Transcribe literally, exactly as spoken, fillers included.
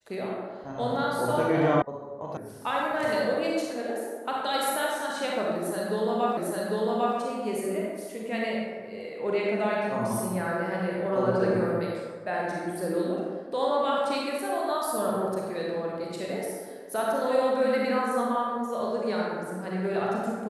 Çıkıyor. Ha, Ondan sonra cam, o, o aynen aynen oraya çıkarız. Hatta istersen şey yapabiliriz. Hani Dolmabahçe, hani Dolmabahçe'yi gezeriz. Çünkü hani e, oraya kadar gitmişsin tamam. yani. Hani oraları da görmek bence güzel olur. Dolmabahçe'yi gezer, ondan sonra Ortaköy'e doğru geçeriz. Zaten o yol böyle biraz zamanımızı alır yani bizim. Hani böyle Atatürk